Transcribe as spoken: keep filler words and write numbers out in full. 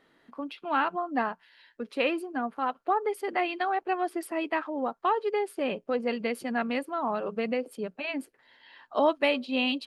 Continuava a andar. O Chase não, falava, pode descer daí, não é para você sair da rua, pode descer. Pois ele descia na mesma hora, obedecia. Pensa, obediente